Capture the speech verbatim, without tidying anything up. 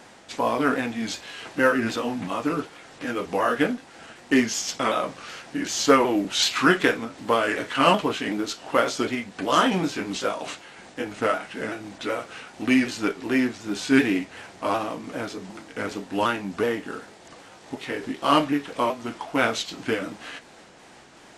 father, and he's married his own mother in the bargain. He's, uh, he's so stricken by accomplishing this quest that he blinds himself, in fact, and uh, leaves the leaves the city um, as a as a blind beggar. Okay, the object of the quest then